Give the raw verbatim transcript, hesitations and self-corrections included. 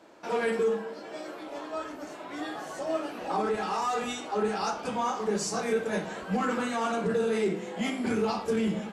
அவருடைய ஆவி, அவருடைய ஆத்மா, அவருடைய சரீரத்தை முழுமையான விடுதலை இன்று ராத்திரி